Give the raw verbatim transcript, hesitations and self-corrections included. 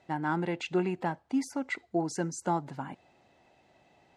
namreč do leta tisoč osemsto dvajset.